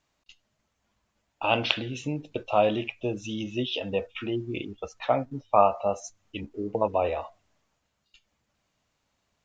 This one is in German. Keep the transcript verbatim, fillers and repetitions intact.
Anschließend beteiligte sie sich an der Pflege ihres kranken Vaters in Oberweier.